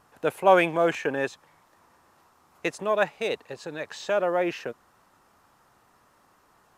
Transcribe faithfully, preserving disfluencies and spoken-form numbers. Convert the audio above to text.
the flowing motion is, it's not a hit, it's an acceleration.